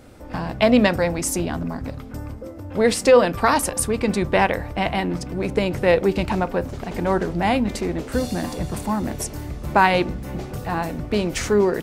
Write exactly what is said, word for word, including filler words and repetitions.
uh, any membrane we see on the market. We're still in process. We can do better, and we think that we can come up with like an order of magnitude improvement in performance by uh, being truer